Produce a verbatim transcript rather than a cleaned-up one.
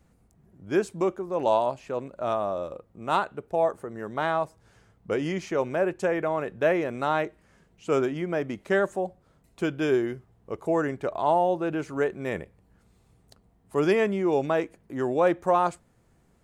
This book of the law shall uh, not depart from your mouth, but you shall meditate on it day and night, so that you may be careful to do according to all that is written in it. For then you will make your way prosperous,